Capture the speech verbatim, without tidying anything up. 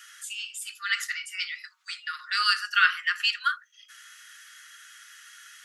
Sí, sí, fue una experiencia que yo dije, uy, no. Luego de eso trabajé en la firma